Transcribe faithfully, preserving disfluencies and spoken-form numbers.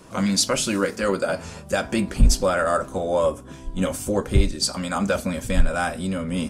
I mean, especially right there with that that big paint splatter article of, you know, four pages. I mean, I'm definitely a fan of that. You know me.